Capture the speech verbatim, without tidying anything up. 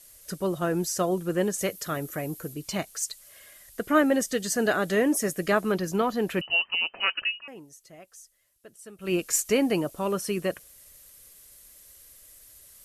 Multiple homes sold within a set time frame could be taxed. The Prime Minister Jacinda Ardern says the government is not introducing tax, but simply extending a policy that